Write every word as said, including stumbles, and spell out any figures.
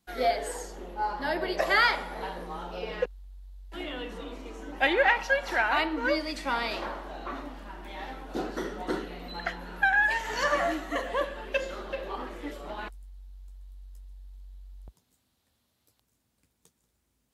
Yes. Nobody can. Are you actually trying? I'm really trying.